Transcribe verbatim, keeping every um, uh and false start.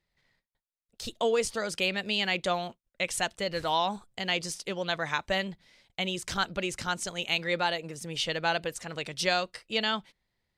he always throws game at me and I don't accept it at all. And I just, it will never happen. And he's, con- but he's constantly angry about it and gives me shit about it, but it's kind of like a joke, you know?